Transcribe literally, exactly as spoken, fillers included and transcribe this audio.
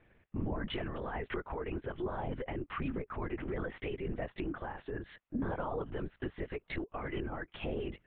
More generalized recordings of live and pre-recorded real estate investing classes, not all of them specific to Arden Arcade,